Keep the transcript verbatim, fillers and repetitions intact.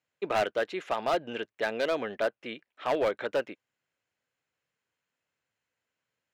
भारताची फामाद नृत्यांगना म्हणटात ती हांव वळखतां ती.